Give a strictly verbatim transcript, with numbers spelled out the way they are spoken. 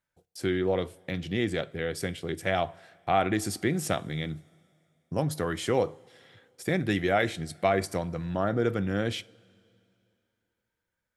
to a lot of engineers out there. Essentially, it's how hard it is to spin something. And long story short, standard deviation is based on the moment of inertia